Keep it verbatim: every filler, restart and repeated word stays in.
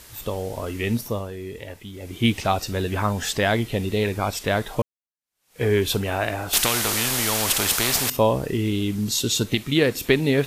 står, og i Venstre øh, er, vi, er vi helt klar til valget. Vi har nogle stærke kandidater, der har et stærkt hold, øh, som jeg er stolt og ydmyg over at stå i spidsen for. Øh, så, så det bliver et spændende